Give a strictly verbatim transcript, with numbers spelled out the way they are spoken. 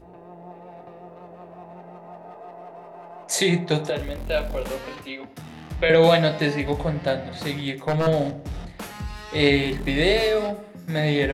Sí, totalmente de acuerdo contigo. Pero bueno, te sigo contando. Seguí como eh, el video, me dieron